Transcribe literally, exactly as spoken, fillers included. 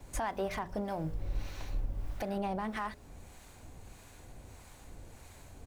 สวัสดีค่ะคุณหนุ่มเป็นยังไงบ้างคะ